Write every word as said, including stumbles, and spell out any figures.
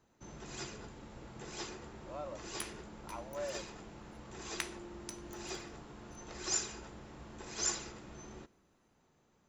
غلط عواد.